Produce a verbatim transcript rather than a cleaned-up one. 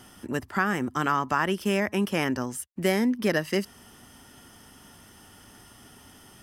with Prime on all body care and candles. Then get a fifty